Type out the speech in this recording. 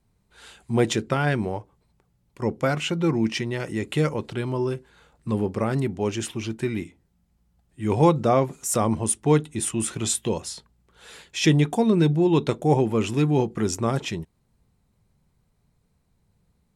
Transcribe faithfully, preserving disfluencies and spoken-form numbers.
Ми читаємо про перше доручення, яке отримали новобранні Божі служителі. Його дав сам Господь Ісус Христос. Ще ніколи не було такого важливого призначення,